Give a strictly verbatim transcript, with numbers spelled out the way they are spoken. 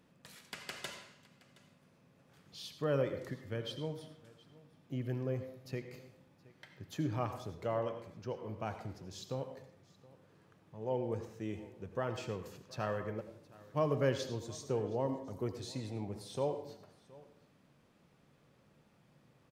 Spread out your cooked vegetables evenly. Take the two halves of garlic, drop them back into the stock, along with the, the branch of tarragon. While the vegetables are still warm, I'm going to season them with salt,